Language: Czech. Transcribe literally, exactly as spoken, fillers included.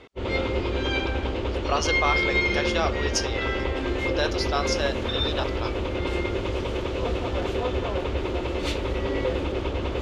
V Praze páchne každá ulice jinak. Po této stránce není nad Prahu.